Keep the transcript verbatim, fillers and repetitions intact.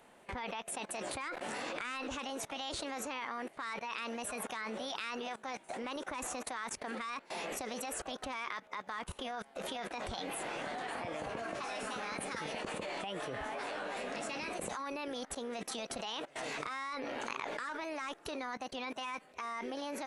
products, et cetera. And her inspiration was her own father and Missus Gandhi, and we have got many questions to ask from her. So we just speak to her ab about few of few of the things. Hello. Hello, Shahnaz. How are you? Thank you. Shahnaz, it's an honor meeting with you today. Um, I would like to know that you know there are uh, millions of